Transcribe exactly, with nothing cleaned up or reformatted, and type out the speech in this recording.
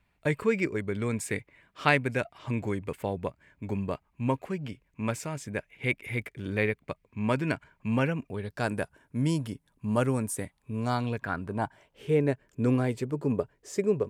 ꯑꯩꯈꯣꯏꯒꯤ ꯑꯣꯏꯕ ꯂꯣꯟꯁꯦ ꯍꯥꯏꯕꯗ ꯍꯪꯒꯣꯏꯕ ꯐꯥꯎꯕꯒꯨꯝꯕ ꯃꯈꯣꯏꯒꯤ ꯃꯁꯥꯁꯤꯗ ꯍꯦꯛ ꯍꯦꯛ ꯂꯩꯔꯛꯄ ꯃꯗꯨꯅ ꯃꯔꯝ ꯑꯣꯏꯔꯀꯥꯟꯗ ꯃꯤꯒꯤ ꯃꯔꯣꯟꯁꯦ ꯉꯥꯡꯂꯀꯥꯟꯗꯅ ꯍꯦꯟꯅ ꯅꯨꯡꯉꯥꯏꯖꯕꯒꯨꯝꯕ ꯁꯤꯒꯨꯝꯕ